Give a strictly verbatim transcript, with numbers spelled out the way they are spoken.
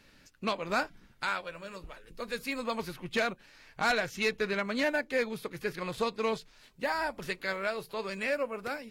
No, ¿verdad? Ah, bueno, menos mal. Entonces sí nos vamos a escuchar a las siete de la mañana. Qué gusto que estés con nosotros. Ya, pues encargados todo enero, ¿verdad?